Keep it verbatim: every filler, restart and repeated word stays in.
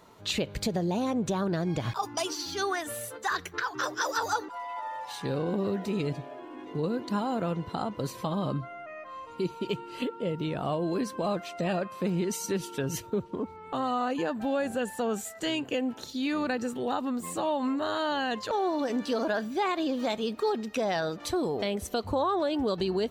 Trip to the land down under. Oh, my shoe is stuck. Ow, ow, ow, ow, ow. Sure did. Worked hard on Papa's farm. And he always watched out for his sisters. Oh, your boys are so stinking cute. I just love them so much. Oh, and you're a very, very good girl, too. Thanks for calling. We'll be with